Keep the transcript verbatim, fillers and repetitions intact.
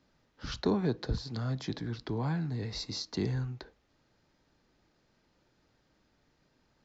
что это значит виртуальный ассистент